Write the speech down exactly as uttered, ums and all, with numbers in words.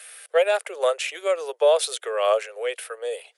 Right after lunch, you go to the boss's garage and wait for me.